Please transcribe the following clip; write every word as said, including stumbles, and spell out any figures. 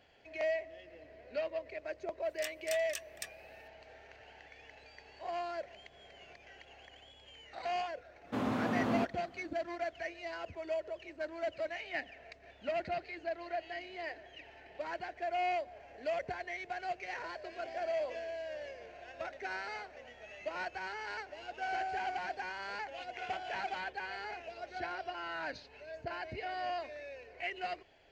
लोगों के बच्चों को देंगे और और हमें नोटों की जरूरत नहीं है। आपको नोटों की जरूरत तो नहीं है, नोटों की जरूरत नहीं है। वादा करो, लोटा नहीं बनोगे, हाथ ऊपर करो। पक्का वादा, सच्चा वादा, पक्का वादा। शाबाश साथियों, इन लोग